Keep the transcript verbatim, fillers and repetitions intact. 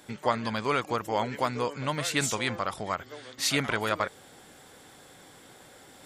cuando me duele el cuerpo, aun cuando no me siento bien para jugar. Siempre voy a aparecer.